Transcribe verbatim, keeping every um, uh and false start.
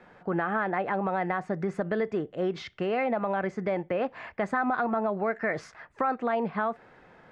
Kunahan ay ang mga nasa disability aged care na mga residente kasama ang mga workers, frontline health